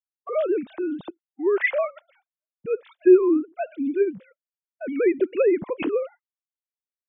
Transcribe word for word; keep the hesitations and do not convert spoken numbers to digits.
Audiences were shocked, but still admitted and made the play popular.